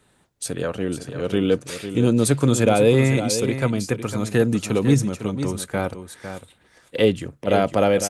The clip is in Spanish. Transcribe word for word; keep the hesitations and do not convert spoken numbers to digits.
Sería horrible, sería horrible. Y no, no se conocerá de históricamente personas que hayan dicho lo mismo, de pronto buscar ello para, para ver